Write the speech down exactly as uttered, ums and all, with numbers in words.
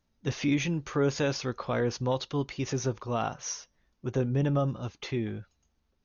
The fusion process requires multiple pieces of glass, with a minimum of two.